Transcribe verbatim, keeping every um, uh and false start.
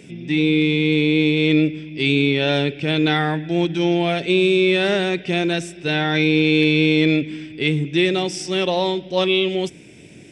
الدين إياك نعبد وإياك نستعين اهدنا الصراط المستقيم